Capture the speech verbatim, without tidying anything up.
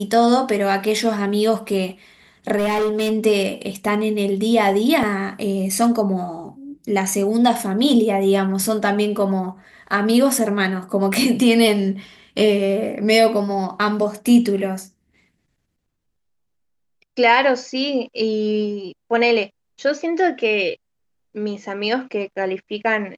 y todo, pero aquellos amigos que realmente están en el día a día eh, son como la segunda familia, digamos, son también como amigos hermanos, como que tienen eh, medio como ambos títulos. Claro, sí, y ponele, yo siento que mis amigos que califican